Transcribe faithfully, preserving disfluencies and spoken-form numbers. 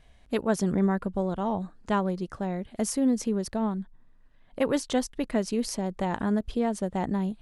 "It wasn't remarkable at all," Dolly declared, as soon as he was gone. "It was just because you said that on the piazza that night.